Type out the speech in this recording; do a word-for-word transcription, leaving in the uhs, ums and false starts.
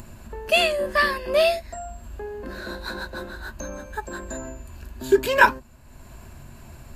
ケンさんです。好きな